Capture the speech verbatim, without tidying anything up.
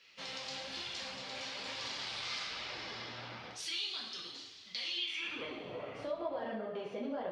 శ్రీమంతుడు daily serial సోమవారం నుండి శనివారం